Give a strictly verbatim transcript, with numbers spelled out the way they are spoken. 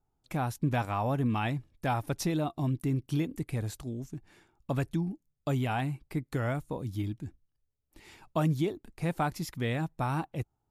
Carsten, hvad rager det mig, der fortæller om den glemte katastrofe, og hvad du og jeg kan gøre for at hjælpe. Og en hjælp kan faktisk være bare at